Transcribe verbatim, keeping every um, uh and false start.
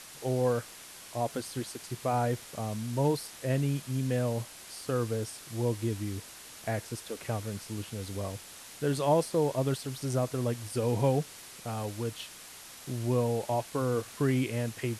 or Office three sixty-five. Um, most any email service will give you access to a calendaring solution as well. There's also other services out there like Zoho, uh, which will offer free and paid